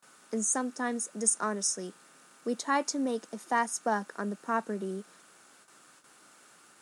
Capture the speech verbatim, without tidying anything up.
and sometimes dishonestly. We tried to make a fast buck on the property